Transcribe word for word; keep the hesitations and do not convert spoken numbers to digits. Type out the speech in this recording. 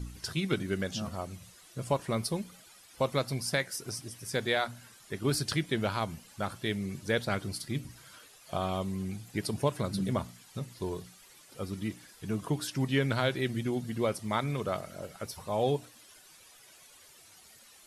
Triebe, die wir Menschen ja. haben. Eine Fortpflanzung. Fortpflanzung, Sex ist, ist, ist ja der, der größte Trieb, den wir haben, nach dem Selbsterhaltungstrieb. Ähm, geht es um Fortpflanzung, mhm. immer. Ne? So, also die, wenn du guckst, Studien halt eben, wie du, wie du als Mann oder als Frau